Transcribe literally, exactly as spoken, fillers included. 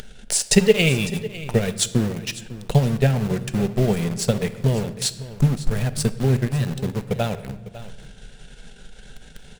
Today, cried Scrooge, calling downward to a boy in Sunday clothes, who perhaps had loitered in to look about him.